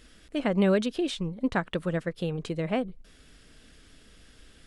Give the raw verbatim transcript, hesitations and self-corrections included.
They had no education and talked of whatever came into their head.